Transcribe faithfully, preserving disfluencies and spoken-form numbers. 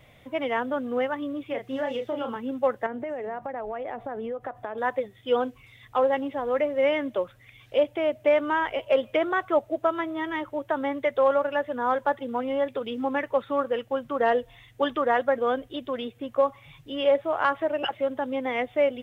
generando nuevas iniciativas y eso es lo más importante, ¿verdad? Paraguay ha sabido captar la atención a organizadores de eventos. Este tema, el tema que ocupa mañana es justamente todo lo relacionado al patrimonio y al turismo Mercosur, del cultural, cultural, perdón, y turístico, y eso hace relación también a ese